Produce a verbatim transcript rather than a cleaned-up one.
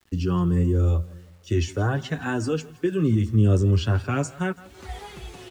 جامعه یا کشور که اعضاش بدون یک نیاز مشخص هر